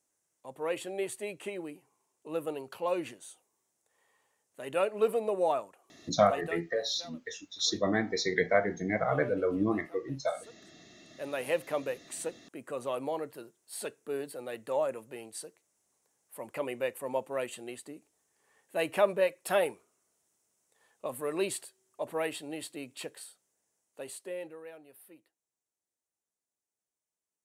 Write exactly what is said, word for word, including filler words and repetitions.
Operation Nesty Kiwi live in enclosures. They don't live in the wild. Provinciale dei Tessi e successivamente segretario generale della Unione Provinciale. And they have come back sick because I monitored sick birds and they died of being sick from coming back from Operation Nest Egg. They come back tame. I've released Operation Nest Egg chicks. They stand around your feet.